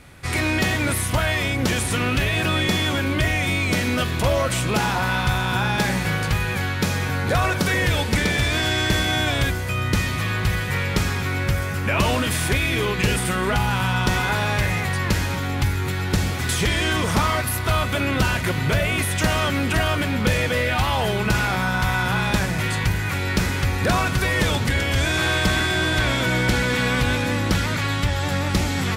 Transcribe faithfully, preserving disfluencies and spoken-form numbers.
In the swing, just a little you and me in the porch light. Don't it feel good? Don't it feel just right? Two hearts thumping like a bass drum, drumming, baby, all night. Don't it feel good?